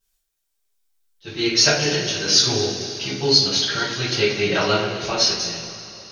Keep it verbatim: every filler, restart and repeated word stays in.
To be accepted into the school, pupils must currently take the eleven plus exam.